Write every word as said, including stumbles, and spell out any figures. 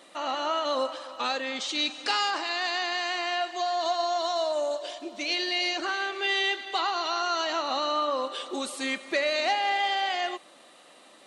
अर्श का है वो दिल हमें पाया उस पे